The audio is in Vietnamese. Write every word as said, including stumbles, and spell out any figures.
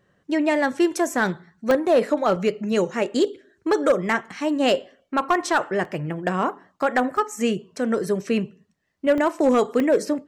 Nhiều nhà làm phim cho rằng vấn đề không ở việc nhiều hay ít, mức độ nặng hay nhẹ, mà quan trọng là cảnh nóng đó có đóng góp gì cho nội dung phim. Nếu nó phù hợp với nội dung